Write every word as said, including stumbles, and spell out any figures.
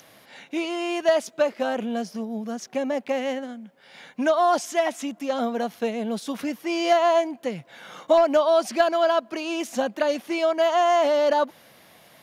y despejar las dudas que me quedan. No sé si te abracé lo suficiente o nos ganó la prisa traicionera.